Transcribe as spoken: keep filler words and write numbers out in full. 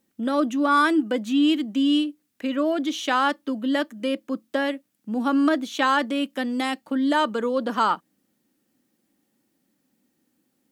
नौजुआन वजीर दी फिरोज शाह तुगलक दे पुत्तर मुहम्मद शाह दे कन्नै खु'ल्ला बरोध हा।